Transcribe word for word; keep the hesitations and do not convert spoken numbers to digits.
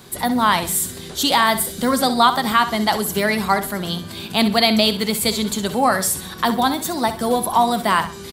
and lies. She adds, there was a lot that happened that was very hard for me, and when I made the decision to divorce, I wanted to let go of all of that.